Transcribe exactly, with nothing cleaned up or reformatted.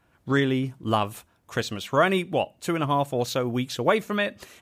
really love Christmas. We're only, what, two and a half or so weeks away from it.